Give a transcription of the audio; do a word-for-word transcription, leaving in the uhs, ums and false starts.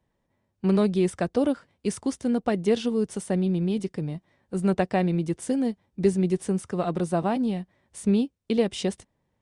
многие из которых искусственно поддерживаются самими медиками, знатоками медицины без медицинского образования, СМИ или общественностью.